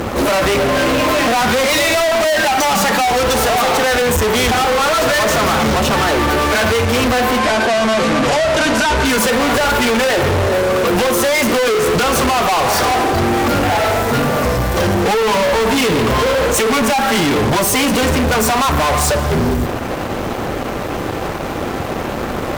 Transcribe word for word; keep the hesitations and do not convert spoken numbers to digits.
Pra ver que ele não foi da nossa calor do céu, se tiver vendo esse vídeo, pode chamar, pode chamar ele. Pra ver quem vai ficar com a nossa. Outro desafio, segundo desafio, né? Vocês dois dançam uma valsa. Ô, ô Vini, segundo desafio, vocês dois têm que dançar uma valsa.